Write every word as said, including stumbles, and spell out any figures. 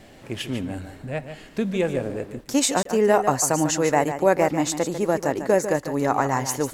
és minden, de többi az eredeti. Kiss Attila, a szamosolyvári polgármesteri hivatal igazgatója a László